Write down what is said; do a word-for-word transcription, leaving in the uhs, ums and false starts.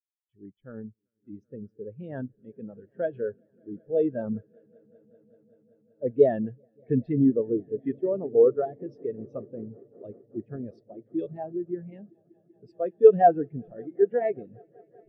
to return these things to the hand, make another treasure, replay them, again, continue the loop. If you throw in a Lord Rackets, getting something like returning a spike field hazard to your hand, the spike field hazard can target your dragon,